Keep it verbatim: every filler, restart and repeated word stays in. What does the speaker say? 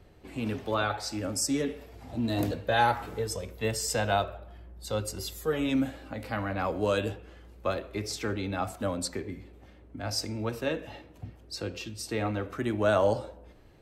painted black so you don't see it. And then the back is like this setup. So it's this frame. I kind of ran out wood, but it's sturdy enough. No one's gonna be messing with it. So it should stay on there pretty well.